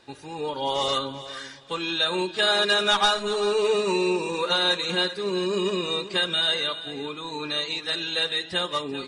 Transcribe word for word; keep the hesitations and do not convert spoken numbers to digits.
قل لو كان معه آلهة كما يقولون إذا لابتغوا